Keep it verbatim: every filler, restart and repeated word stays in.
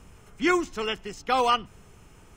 Refuse to let this go on.